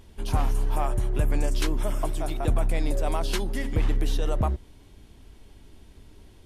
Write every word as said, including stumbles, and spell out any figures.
Ha, ha, living that you. I'm too geeked up, I can't even tie my shoe. Make the bitch shut up, I